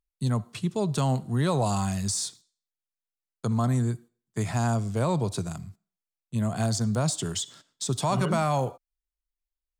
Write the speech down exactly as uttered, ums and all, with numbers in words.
you know, people don't realize the money that they have available to them, you know, as investors. So talk mm-hmm. about